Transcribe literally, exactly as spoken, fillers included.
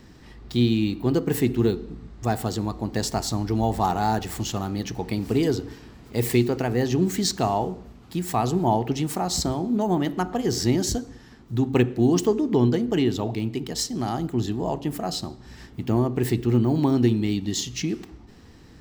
que quando a prefeitura vai fazer uma contestação de um alvará de funcionamento de qualquer empresa, é feito através de um fiscal que faz um auto de infração, normalmente na presença do preposto ou do dono da empresa. Alguém tem que assinar, inclusive, o auto de infração. Então, a prefeitura não manda e-mail desse tipo.